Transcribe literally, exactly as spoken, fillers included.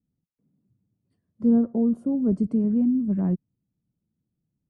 There are also vegetarian varieties.